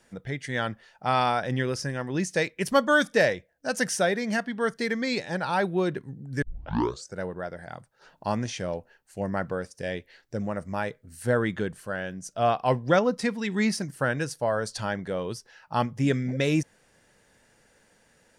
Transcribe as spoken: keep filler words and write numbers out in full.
the Patreon, uh, and you're listening on release day, it's my birthday. That's exciting. Happy birthday to me. And I would, there's that I would rather have on the show for my birthday than one of my very good friends, uh, a relatively recent friend as far as time goes, um, the amazing